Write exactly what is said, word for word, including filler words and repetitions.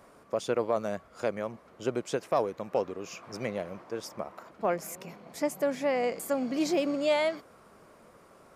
faszerowane chemią, żeby przetrwały tą podróż, zmieniają też smak. Polskie. Przez to, że są bliżej mnie,